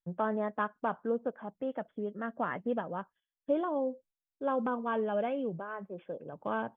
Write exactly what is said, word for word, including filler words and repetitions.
ตอนเนี้ยตักแบบรู้สึกแฮปปี้กับชีวิตมากกว่าที่แบบว่าเฮ้ยเราเราบางวันเราได้อยู่บ้านเฉยๆแล้วก็